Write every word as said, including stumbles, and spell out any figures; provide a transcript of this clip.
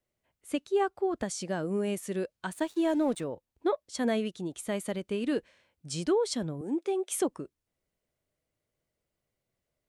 関谷光太氏が運営する旭屋農場の社内ウィキに記載されている自動車の運転規則。